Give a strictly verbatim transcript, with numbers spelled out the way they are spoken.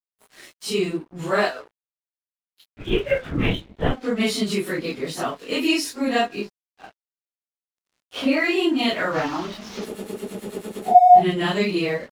to grow. Give you permission. Permission to forgive yourself. If you screwed up, you screwed up. Carrying it around in another year